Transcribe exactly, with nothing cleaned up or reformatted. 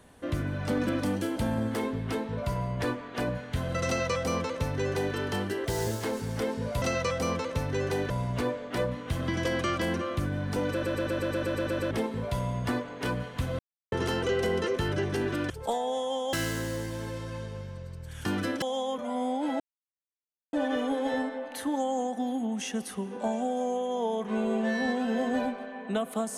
تو آروم نفس